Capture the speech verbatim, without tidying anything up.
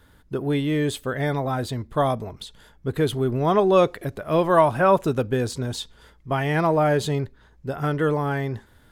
that we use for analyzing problems, because we want to look at the overall health of the business by analyzing the underlying